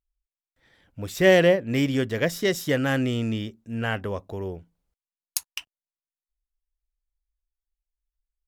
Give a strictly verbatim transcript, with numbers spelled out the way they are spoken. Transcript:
Mũcere nĩ irio njega cia ciana nini na andũ akũrũ.